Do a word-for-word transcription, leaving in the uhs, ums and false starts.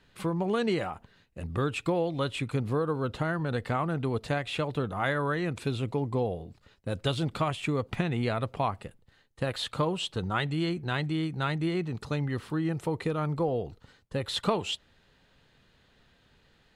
for millennia. And Birch Gold lets you convert a retirement account into a tax-sheltered I R A and physical gold. That doesn't cost you a penny out of pocket. Text COAST to nine eight nine eight nine eight and claim your free info kit on gold. Text COAST